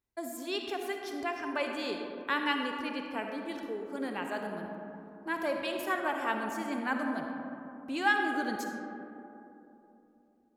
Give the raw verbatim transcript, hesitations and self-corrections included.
जि खेबसो खिन्थाखांबाय दि आं आंनि क्रेडिट कार्डनि बिलखौ होनो नाजादोंमोन, नाथाय बेंक सार्भारहा मोनसे जेंना दंमोन। बेयो आंनि गोरोन्थि!